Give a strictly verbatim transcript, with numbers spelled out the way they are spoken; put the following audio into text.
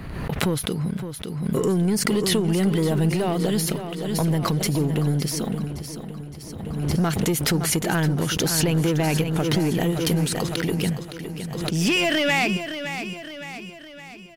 påstod hon. Påstod hon. Och ungen skulle troligen bli av en gladare sort om den kom till jorden under sång. Mattis tog sitt armborst och slängde iväg ett par pilar ut genom skottgluggen. Ger iväg!